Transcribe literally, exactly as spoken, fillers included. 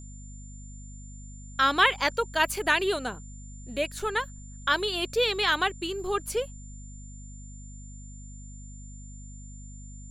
আমার এত কাছে দাঁড়িয়ো না! দেখছো না আমি এটিএমে আমার পিন ভরছি?